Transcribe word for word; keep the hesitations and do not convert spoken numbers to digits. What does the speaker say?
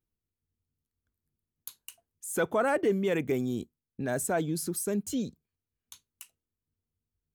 Sakwara da miyar ganye na sa Yusuf santi.